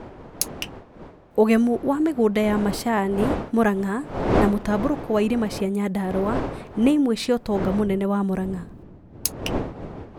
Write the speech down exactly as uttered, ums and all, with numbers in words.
Ũgemu wa mĩgũnda ya macani, Murang'a na mũtambũrũko wa irĩma cia Nyandarua nĩ imwe cia ũtonga mũnene wa Murang'a.